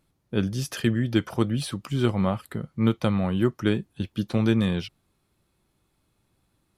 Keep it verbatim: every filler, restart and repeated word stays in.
Elle distribue des produits sous plusieurs marques, notamment Yoplait et Python des Neiges.